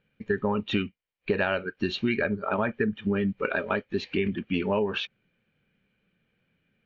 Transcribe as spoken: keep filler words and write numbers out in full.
they're going to get out of it this week. I, I like them to win, but I like this game to be lower.